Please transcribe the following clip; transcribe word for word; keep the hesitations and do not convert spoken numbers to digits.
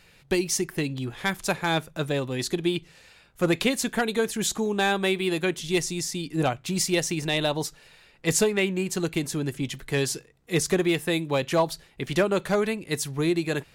basic thing you have to have available. It's going to be for the kids who currently go through school now. Maybe they go to G C S E, no, G C S Es and A-levels. It's something they need to look into in the future, because it's going to be a thing where jobs, if you don't know coding, it's really going to